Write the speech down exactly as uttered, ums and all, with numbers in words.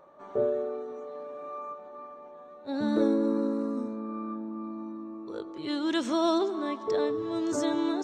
Uh, we're beautiful like diamonds in the